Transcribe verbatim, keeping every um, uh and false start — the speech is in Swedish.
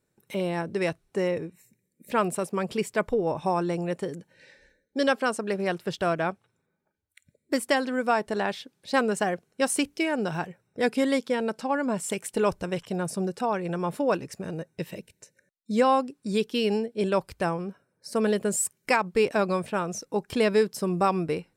eh, du vet, eh, fransar som man klistrar på har längre tid. Mina fransar blev helt förstörda. Beställde Revitalash, kände så här, jag sitter ju ändå här. Jag kan ju lika gärna ta de här sex till åtta veckorna som det tar innan man får liksom en effekt. Jag gick in i lockdown som en liten skabbig ögonfrans och klev ut som Bambi.